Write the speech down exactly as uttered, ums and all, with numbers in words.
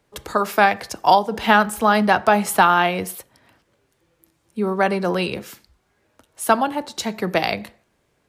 perfect, all the pants lined up by size. You were ready to leave. Someone had to check your bag.